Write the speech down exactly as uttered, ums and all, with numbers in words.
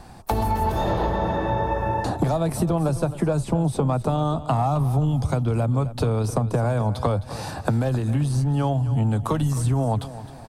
Grave accident de la circulation ce matin à Avon, près de la Motte Saint-Héret, entre Melle et Lusignan. Une collision entre